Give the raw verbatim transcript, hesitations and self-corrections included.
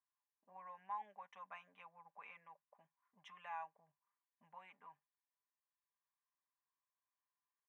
wuro mango to bange wurgo e nokku julaagu boydum.